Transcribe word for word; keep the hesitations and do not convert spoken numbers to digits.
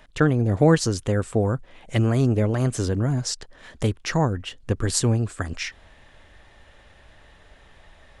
Turning their horses, therefore, and laying their lances in rest, they charged the pursuing French.